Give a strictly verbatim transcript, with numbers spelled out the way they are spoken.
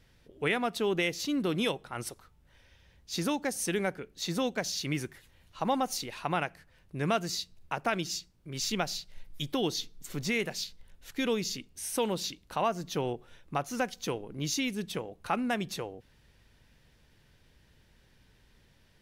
小山町で震度にを観測。静岡市駿河区、静岡市清水区、浜松市浜名区、沼津市、熱海市、三島市、伊東市、藤枝市、袋井市、裾野市、河津町、松崎町、西伊豆町、神南町。